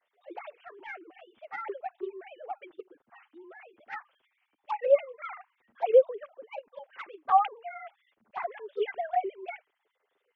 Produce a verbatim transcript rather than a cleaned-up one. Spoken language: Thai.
อยากทำงานใหม่ใช่ป่ะหรือว่าทีมใหม่หรือว่าเป็นทีมปรึกษาทีมใหม่ใช่ป่ะแค่เรื่องค่ะเคยได้คุยกับคุณไอ้พวกคาริโตนเนี่ยการทำเทียบเลยเว้ยเรื่องเนี้ย